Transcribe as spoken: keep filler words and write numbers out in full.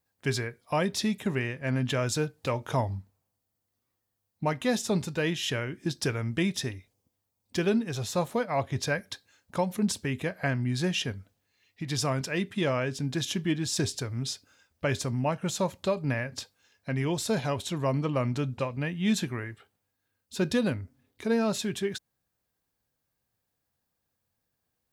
visit I T Career Energizer dot com. My guest on today's show is Dylan Beattie. Dylan is a software architect, conference speaker and musician. He designs A P Is and distributed systems based on Microsoft dot net, and he also helps to run the London dot net user group. So Dylan, can I ask you to